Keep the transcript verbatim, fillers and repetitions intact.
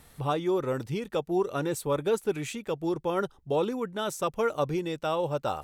ભાઈઓ રણધીર કપૂર અને સ્વર્ગસ્થ રિષિ કપૂર પણ બોલિવૂડના સફળ અભિનેતાઓ હતા.